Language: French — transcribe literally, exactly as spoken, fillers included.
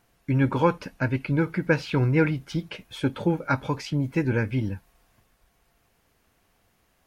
Une grotte avec une occupation néolithique se trouve à proximité de la ville.